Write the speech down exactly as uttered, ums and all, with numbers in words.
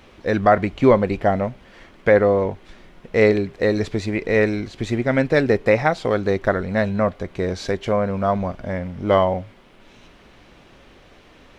el barbecue americano, pero el, el, especi el específicamente el de Texas o el de Carolina del Norte, que es hecho en un ahuma, en lo